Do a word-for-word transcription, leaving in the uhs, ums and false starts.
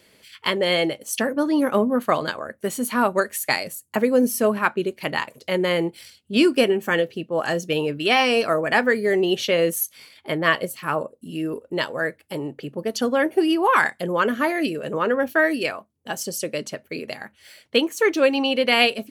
And then start building your own referral network. This is how it works, guys. Everyone's so happy to connect. And then you get in front of people as being a V A or whatever your niche is. And that is how you network, and people get to learn who you are and want to hire you and want to refer you. That's just a good tip for you there. Thanks for joining me today. If